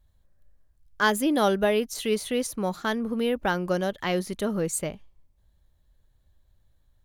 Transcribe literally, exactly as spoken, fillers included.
আজি নলবাৰীত শ্ৰী শ্ৰী শ্মশানভূমিৰ প্ৰাংগণত আয়োজিত হৈছে